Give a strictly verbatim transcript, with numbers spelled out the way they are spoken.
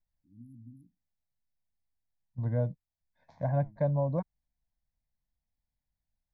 بجد. احنا كان موضوع